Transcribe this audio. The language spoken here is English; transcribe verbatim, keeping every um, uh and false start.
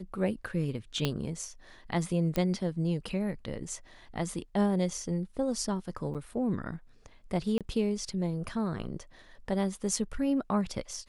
a great creative genius, as the inventor of new characters, as the earnest and philosophical reformer, that he appears to mankind, but as the supreme artist,